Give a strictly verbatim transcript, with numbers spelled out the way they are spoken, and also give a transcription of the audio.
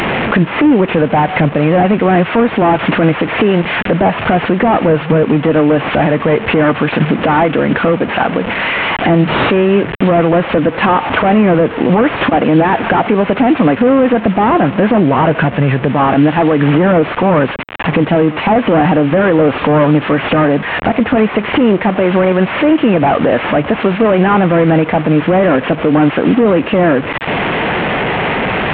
could see which are the bad companies. And I think when I first launched in twenty sixteen, the best press we got was what we did a list. I had a great P R person who died during COVID, sadly, and she wrote a list of the top twenty or the worst twenty, and that got people's attention. Like, who is at the bottom? There's a lot of companies at the bottom that have like zero scores. I can tell you Tesla had a very low score when it first started. Back in twenty sixteen, companies weren't even thinking about this. Like, this was really not on very many companies' radar, except the ones that really cared.